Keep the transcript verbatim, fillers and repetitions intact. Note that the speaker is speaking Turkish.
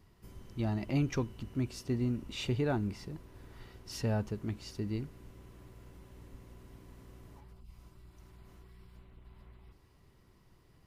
Yani en çok gitmek istediğin şehir hangisi? Seyahat etmek istediğin.